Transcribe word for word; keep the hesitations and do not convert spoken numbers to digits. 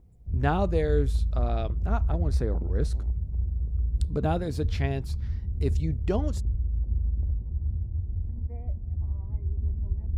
now there's, um, not, I want to say a risk, but now there's a chance if you don't